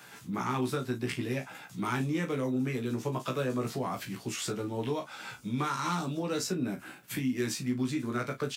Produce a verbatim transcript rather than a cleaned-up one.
مع وزارة الداخلية، مع النيابة العمومية لأنه فما قضايا مرفوعة في خصوص هذا الموضوع، مع مراسلنا في سيدي بوزيد، ونعتقد